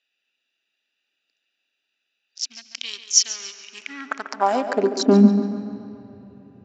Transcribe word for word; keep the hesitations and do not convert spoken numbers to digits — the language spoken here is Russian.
смотреть целый фильм про два и кричим